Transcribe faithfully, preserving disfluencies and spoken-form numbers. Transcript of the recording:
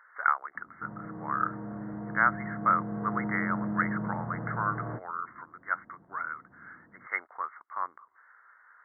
to Allie Gibson, Esquire, and as he spoke, Lily Dale and Grace Crawley turned a corner from the Guestwick Road and came close upon them.